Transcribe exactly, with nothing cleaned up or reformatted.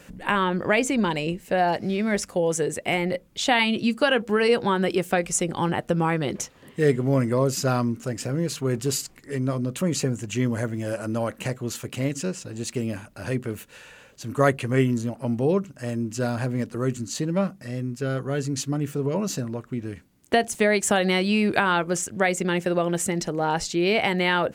um, raising money for numerous causes. And Shane, you've got a brilliant one that you're focusing on at the moment. Yeah, good morning, guys. Um, thanks for having us. We're just, in, on the twenty-seventh of June, we're having a, a night Cackles for Cancer. So just getting a, a heap of some great comedians on board and uh, having it at the Regent Cinema and uh, raising some money for the Wellness Centre like we do. That's very exciting. Now, you uh, was raising money for the Wellness Centre last year, and now